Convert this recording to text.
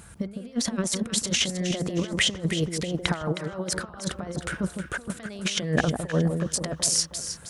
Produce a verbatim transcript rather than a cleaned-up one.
The natives have a superstition that the eruption of the extinct Tar Water was caused by the profanation of foreign footsteps.